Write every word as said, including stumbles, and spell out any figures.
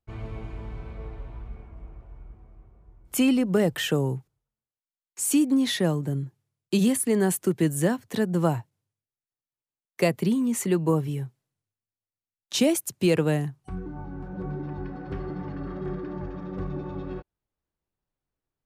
Тилли Бэкшоу. Сидни Шелдон. «Если наступит завтра, два». Катрине с любовью. Часть первая.